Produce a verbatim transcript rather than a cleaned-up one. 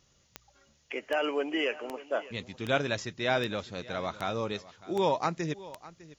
¿Qué tal? Buen día, ¿cómo estás? Bien, titular de la C T A de los eh, trabajadores. Hugo, antes de...